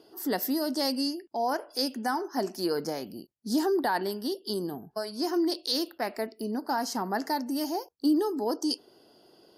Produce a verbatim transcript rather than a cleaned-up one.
Fluffy हो जाएगी और एकदम हल्की हो जाएगी। ये हम डालेंगे इनो और ये हमने एक पैकेट इनो का शामिल कर दिया है। इनो बहुत ही